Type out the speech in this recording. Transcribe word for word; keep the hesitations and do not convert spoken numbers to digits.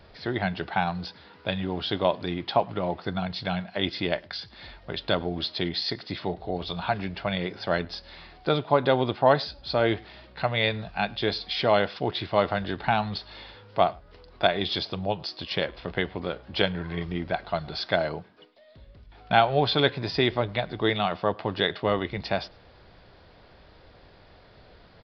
three hundred pounds. Then you've also got the Top Dog, the ninety-nine eighty X, which doubles to sixty-four cores and one hundred twenty-eight threads. Doesn't quite double the price, so coming in at just shy of forty-five hundred pounds, but that is just the monster chip for people that generally need that kind of scale. Now I'm also looking to see if I can get the green light for a project where we can test